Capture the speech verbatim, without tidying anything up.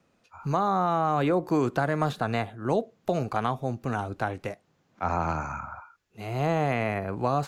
まあ、よく打たれましたね。ろっぽんかな、ホームラン打たれて。ああ。ねえ、ワー